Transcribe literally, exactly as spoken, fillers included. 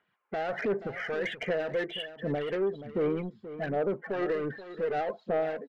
Baskets of fresh cabbage, tomatoes, beans, and other produce sit outside